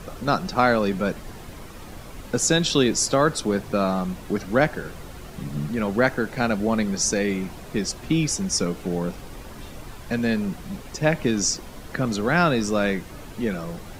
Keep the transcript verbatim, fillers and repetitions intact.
not entirely, but essentially it starts with um, with Wrecker. Mm-hmm. You know, Wrecker kind of wanting to say his piece and so forth, and then Tech is comes around. He's like, you know,